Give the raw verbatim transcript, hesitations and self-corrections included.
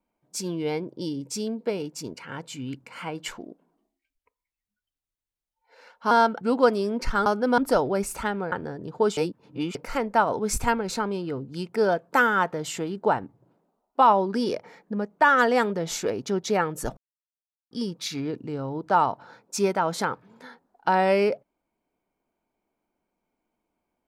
警员已经被警察局开除。好，如果您常那么走 Westheimer 呢，你或许看到 Westheimer 上面有一个大的水管爆裂，那么大量的水就这样子一直流到街道上，而